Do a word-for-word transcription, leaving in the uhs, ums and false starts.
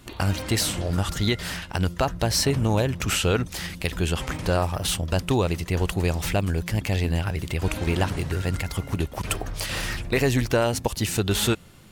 a invité son meurtrier à ne pas passer Noël tout seul. Quelques heures plus tard, son bateau avait été retrouvé en flammes. Le quinquagénaire avait été retrouvé largué de vingt-quatre coups de couteau. Les résultats sportifs de ce